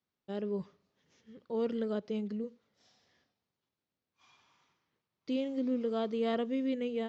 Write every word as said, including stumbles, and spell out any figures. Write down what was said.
यार वो और लगाते हैं ग्लू। तीन ग्लू लगा दिया यार, अभी भी नहीं यार।